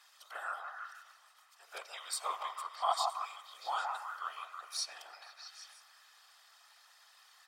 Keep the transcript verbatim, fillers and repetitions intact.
Sparrow, and that he was hoping for possibly one grain of sand.